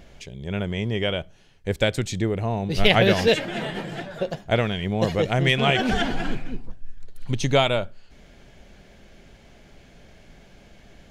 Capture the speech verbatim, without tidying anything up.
You know what I mean? You gotta, if that's what you do at home. Yeah. I, I don't. I don't anymore. But I mean, like, but you gotta.